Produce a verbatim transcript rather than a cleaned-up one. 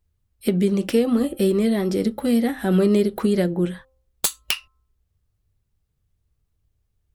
Ebinika emwe eine erangi erikwera hamwe n'erikwiragura.